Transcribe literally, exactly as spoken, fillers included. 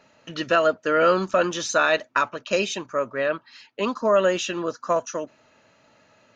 developed their own fungicide application program in correlation with cultural